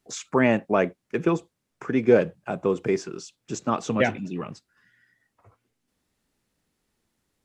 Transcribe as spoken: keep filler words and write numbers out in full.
sprint, like it feels pretty good at those paces, just not so much yeah. easy runs.